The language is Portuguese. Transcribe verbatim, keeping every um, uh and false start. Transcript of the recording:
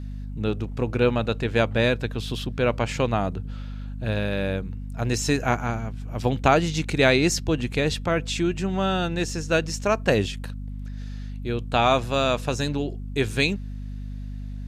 do, do programa da T V aberta, que eu sou super apaixonado. É, a, necess... a, a, a vontade de criar esse podcast partiu de uma necessidade estratégica. Eu estava fazendo evento